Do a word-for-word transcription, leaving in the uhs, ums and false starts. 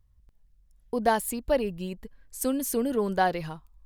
ਉਦਾਸੀ ਭਰੇ ਗੀਤ ਸੁਣ ਸੁਣ ਰੋਂਦਾ ਰਿਹਾ.